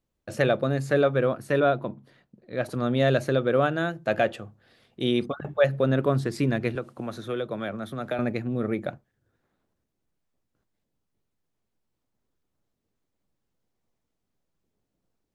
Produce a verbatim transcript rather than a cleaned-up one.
selva, pones selva, pero, selva, con- gastronomía de la selva peruana, tacacho. Y puedes, puedes poner con cecina, que es lo, como se suele comer, ¿no? Es una carne que es muy rica.